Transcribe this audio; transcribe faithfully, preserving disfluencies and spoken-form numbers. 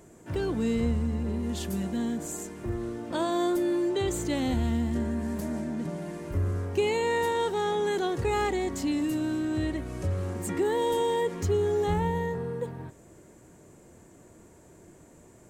A wish with us, understand, give a little gratitude, it's good to lend.